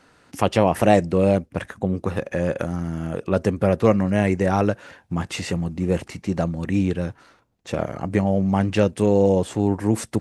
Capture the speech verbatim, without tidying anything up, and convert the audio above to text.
Faceva freddo, eh, perché comunque eh, eh, la temperatura non era ideale, ma ci siamo divertiti da morire. Cioè, abbiamo mangiato sul rooftop